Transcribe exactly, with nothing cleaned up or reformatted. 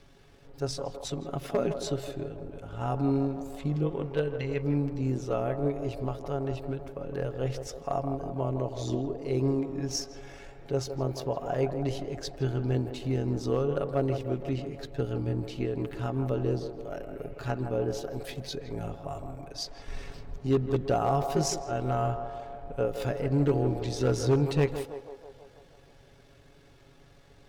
das auch zum Erfolg zu führen. Wir haben viele Unternehmen, die sagen, ich mache da nicht mit, weil der Rechtsrahmen immer noch so eng ist, dass man zwar eigentlich experimentieren soll, aber nicht wirklich experimentieren kann, weil, es, kann, weil es ein viel zu enger Rahmen ist. Hier bedarf es einer äh, Veränderung dieser Syntax.